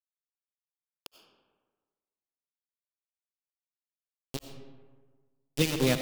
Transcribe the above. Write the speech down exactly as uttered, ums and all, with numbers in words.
We have